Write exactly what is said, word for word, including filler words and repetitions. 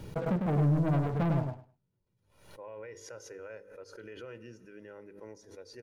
Oh oui, ça c'est vrai, parce que les gens ils disent devenir indépendant c'est facile.